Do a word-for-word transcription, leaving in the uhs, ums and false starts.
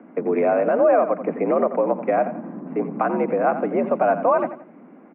seguridad de la nueva, porque si no nos podemos quedar sin pan ni pedazo y eso para todas las...